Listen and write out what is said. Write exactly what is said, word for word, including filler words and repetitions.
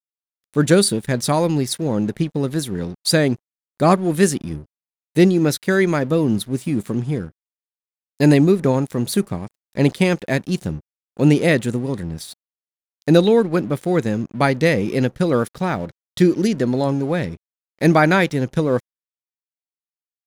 For Joseph had solemnly sworn the people of Israel, saying, God will visit you. Then you must carry my bones with you from here. And they moved on from Succoth, and encamped at Etham, on the edge of the wilderness. And the Lord went before them by day in a pillar of cloud, to lead them along the way, and by night in a pillar of